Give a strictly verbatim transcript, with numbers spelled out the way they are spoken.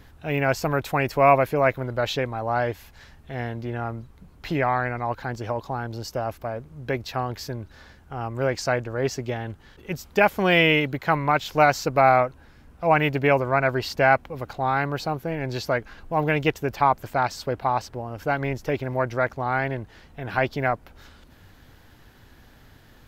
Uh, you know, summer of twenty twelve, I feel like I'm in the best shape of my life, and you know, I'm PRing on all kinds of hill climbs and stuff by big chunks, and I'm really excited to race again. It's definitely become much less about, oh, I need to be able to run every step of a climb or something, and just like, well, I'm going to get to the top the fastest way possible, and if that means taking a more direct line and, and hiking up